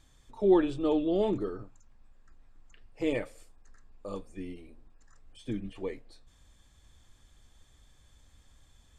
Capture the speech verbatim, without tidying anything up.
chord is no longer half of the student's weight.